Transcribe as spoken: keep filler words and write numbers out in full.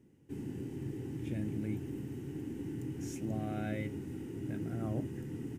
gently slide them out.